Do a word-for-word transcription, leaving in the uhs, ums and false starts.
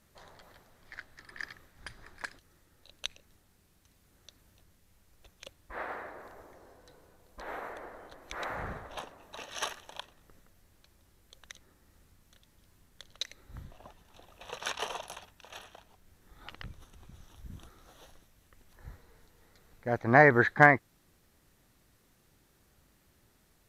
Got the neighbor's crank